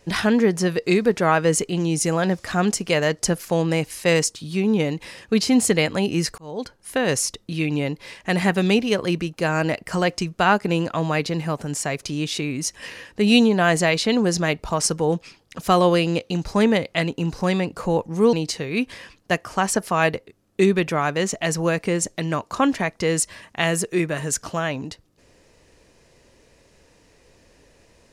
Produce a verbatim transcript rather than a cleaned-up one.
Hundreds of Uber drivers in New Zealand have come together to form their first union, which incidentally is called First Union, and have immediately begun collective bargaining on wage and health and safety issues. The unionisation was made possible following employment and employment court rule twenty-two that classified Uber drivers as workers and not contractors, as Uber has claimed.